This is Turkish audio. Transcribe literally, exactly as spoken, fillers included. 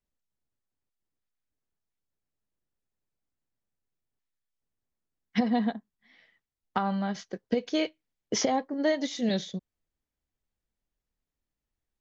Anlaştık. Peki şey hakkında ne düşünüyorsun?